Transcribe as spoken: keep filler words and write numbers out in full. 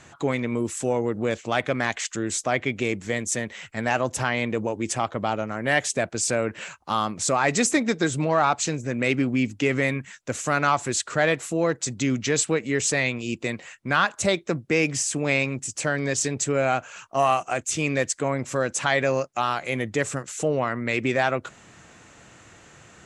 going to move forward with, like a Max Strus, like a Gabe Vincent, and that'll tie into what we talk about on our next episode. Um, so I just think that there's more options than maybe we've given the front office credit for to do just what you're saying, Ethan, not take the big swing to turn this into a, a, a team that's going for a title uh, in a different form. Maybe that'll